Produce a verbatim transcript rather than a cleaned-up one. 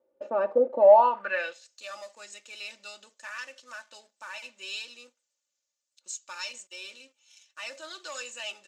falar com cobras, que é uma coisa que ele herdou do cara que matou o pai dele, os pais dele. Aí eu tô no dois ainda,